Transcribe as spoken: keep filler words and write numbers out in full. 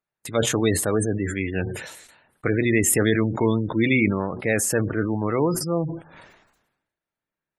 Ti faccio questa, questa è difficile. Preferiresti avere un coinquilino che è sempre rumoroso